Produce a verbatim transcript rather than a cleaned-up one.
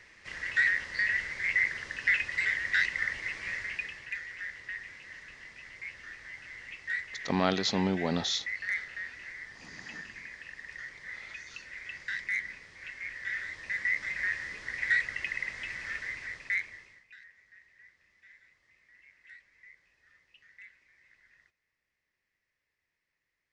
Los tamales son muy buenos.